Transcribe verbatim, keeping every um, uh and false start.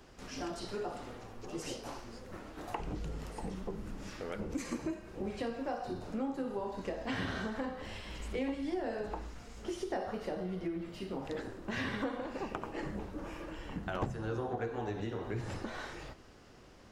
Je suis un petit peu partout. J'essaie. C'est vrai. Oui, tu es un peu partout. Mais on te voit en tout cas. Et Olivier, euh, qu'est-ce qui t'a appris de faire des vidéos YouTube en fait? Alors c'est une raison complètement débile en plus.